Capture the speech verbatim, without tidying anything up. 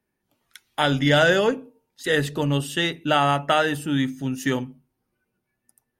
Al día de hoy, se desconoce la data de su defunción.